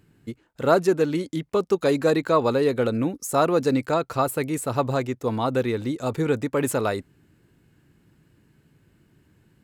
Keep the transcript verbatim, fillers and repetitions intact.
ರಾಜ್ಯದಲ್ಲಿ ಇಪ್ಪತ್ತು ಕೈಗಾರಿಕಾ ವಲಯಗಳನ್ನು ಸಾರ್ವಜನಿಕ ಖಾಸಗಿ ಸಹಭಾಗಿತ್ವ ಮಾದರಿಯಲ್ಲಿ ಅಭಿವೃದ್ಧಿಪಡಿಸಲಾಯಿತು.